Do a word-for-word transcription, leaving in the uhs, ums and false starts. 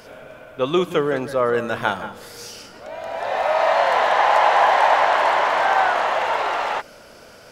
The Lutherans are in the house.